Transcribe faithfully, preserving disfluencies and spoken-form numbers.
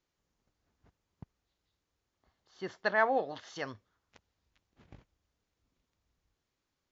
сестра олсен